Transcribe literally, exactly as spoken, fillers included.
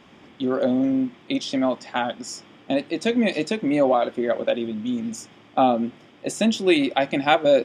your own H T M L tags. And it, it took me it took me a while to figure out what that even means. Um, essentially, I can have a